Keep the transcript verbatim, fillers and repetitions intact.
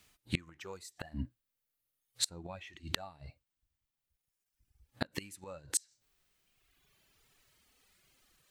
You rejoiced then, so why should he die? At these words,